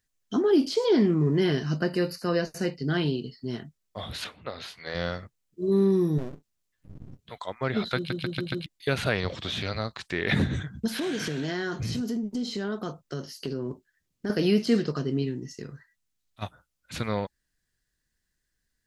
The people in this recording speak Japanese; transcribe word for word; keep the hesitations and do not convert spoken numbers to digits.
あんまり一年もね、畑を使う野菜ってないですね。あ、そうなんですね。うん。なんかあんまりそうそう畑そうそうそう。野菜のこと知らなくて。まあ、そうですよね。私も全然知らなかったですけど、なんか YouTube とかで見るんですよ。あ、その、